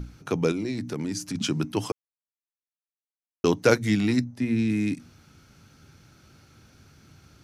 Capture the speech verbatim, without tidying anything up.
הקבלית, המיסטית שבתוך... שאותה גיליתי